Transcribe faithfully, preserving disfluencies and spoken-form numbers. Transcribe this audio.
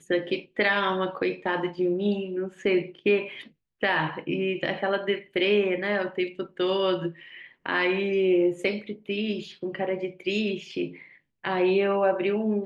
que trauma, coitado de mim, não sei o quê. Tá, e aquela deprê, né, o tempo todo. Aí, sempre triste, com cara de triste. Aí eu abri um